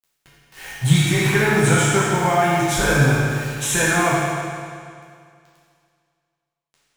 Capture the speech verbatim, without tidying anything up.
Díky chytrému zastropování cen se na